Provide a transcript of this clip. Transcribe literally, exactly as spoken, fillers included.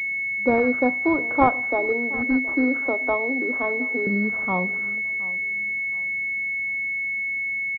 There is a food court selling B B Q Sotong behind Hayley's house.